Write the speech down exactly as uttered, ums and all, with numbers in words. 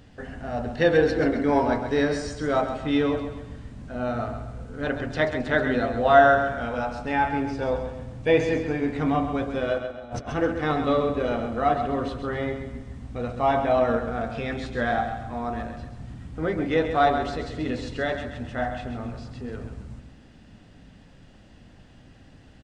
Uh, the pivot is going to be going like this throughout the field. Uh, we had to protect the integrity of that wire uh, without snapping. So basically, we come up with a one hundred pound load uh, garage door spring with a five dollar uh, cam strap on it. And we can get five or six feet of stretch or contraction on this too.